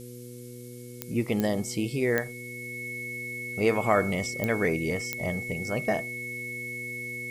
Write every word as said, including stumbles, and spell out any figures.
you can then see here, we have a hardness and a radius and things like that.